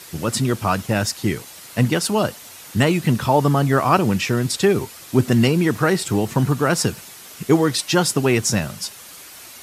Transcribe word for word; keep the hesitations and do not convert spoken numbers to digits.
what's in your podcast queue. And guess what? Now you can call them on your auto insurance too with the Name Your Price tool from Progressive. It works just the way it sounds.